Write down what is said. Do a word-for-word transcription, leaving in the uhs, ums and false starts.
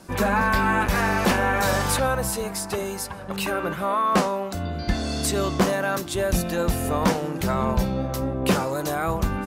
twenty-six days, I'm coming home. Till then I'm just a phone call, calling out.